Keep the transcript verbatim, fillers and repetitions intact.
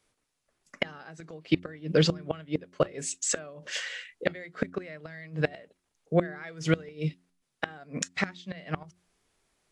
Uh, as a goalkeeper, you, there's only one of you that plays. So and very quickly I learned that where I was really um, passionate and also